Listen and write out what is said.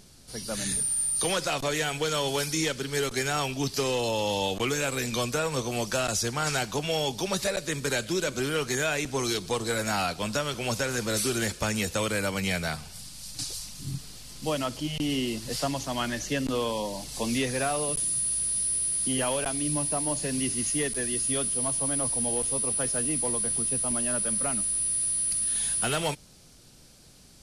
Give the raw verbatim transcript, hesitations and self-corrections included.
Exactamente. ¿Cómo estás, Fabián? Bueno, buen día, primero que nada, un gusto volver a reencontrarnos como cada semana. ¿Cómo, cómo está la temperatura, primero que nada, ahí por, por Granada? Contame cómo está la temperatura en España a esta hora de la mañana. Bueno, aquí estamos amaneciendo con diez grados y ahora mismo estamos en diecisiete, dieciocho, más o menos como vosotros estáis allí, por lo que escuché esta mañana temprano. Andamos...